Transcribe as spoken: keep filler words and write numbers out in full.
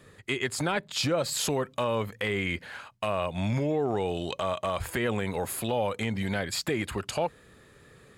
It's not just sort of a uh, moral uh, uh, failing or flaw in the United States. We're talking